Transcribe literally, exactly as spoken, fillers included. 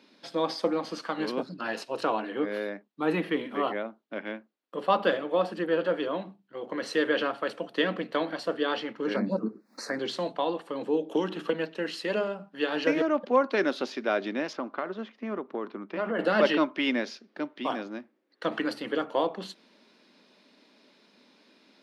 sobre nossos caminhos profissionais, outra hora, viu? É, Mas enfim, legal. Uhum. O fato é, eu gosto de viajar de avião. Eu comecei a viajar faz pouco tempo, então essa viagem para o Rio de Janeiro, saindo de São Paulo, foi um voo curto e foi minha terceira viagem. Tem de avião. Aeroporto aí na sua cidade, né? São Carlos, acho que tem aeroporto, não tem? Na verdade... Para Campinas, Campinas, ah, né? Campinas tem Viracopos.